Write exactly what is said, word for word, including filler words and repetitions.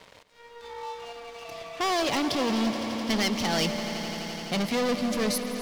Hi, I'm Katie. And I'm Kelly. And if you're looking for a